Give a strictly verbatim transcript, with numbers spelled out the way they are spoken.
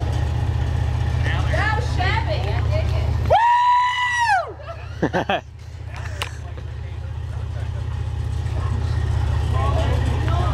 That was shabby. I dig it. Woo!